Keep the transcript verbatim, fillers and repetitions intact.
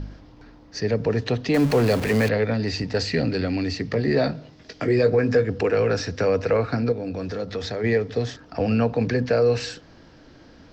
Será por estos tiempos la primera gran licitación de la municipalidad, habida cuenta que por ahora se estaba trabajando con contratos abiertos, aún no completados